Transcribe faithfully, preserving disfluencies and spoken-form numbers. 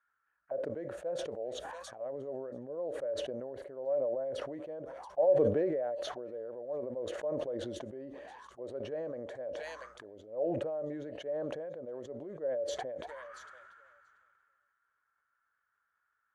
At the big festivals, I was over at Merlefest in North Carolina last weekend. All the big acts were there, but one of the most fun places to be was a jamming tent. There was an old-time music jam tent, and there was a bluegrass tent.